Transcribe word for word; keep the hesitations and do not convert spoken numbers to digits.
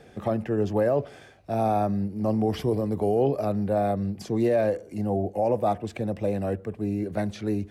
the counter as well, um, none more so than the goal. And um, so, yeah, you know, all of that was kind of playing out, but we eventually